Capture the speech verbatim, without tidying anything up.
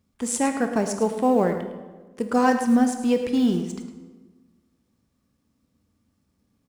The sacrifice go forward. The gods must be appeased.